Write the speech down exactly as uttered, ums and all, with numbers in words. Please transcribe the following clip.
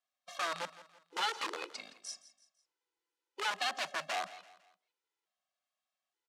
from wealthy white dudes. Not that type of wealth.